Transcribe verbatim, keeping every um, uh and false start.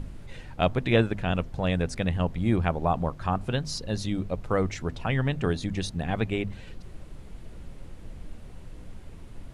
Uh, put together the kind of plan that's going to help you have a lot more confidence as you approach retirement or as you just navigate